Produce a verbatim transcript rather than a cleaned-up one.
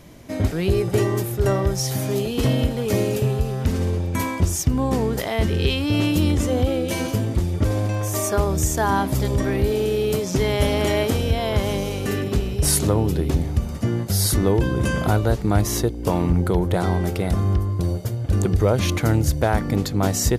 Breathing flows freely, smooth and easy, so soft and breezy. Slowly, slowly, I let my sit bone go down again. The brush turns back into my sit